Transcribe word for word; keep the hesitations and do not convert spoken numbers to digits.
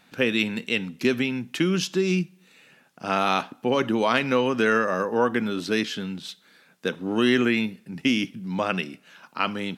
participating in Giving Tuesday. Uh, boy, do I know there are organizations that really need money. I mean,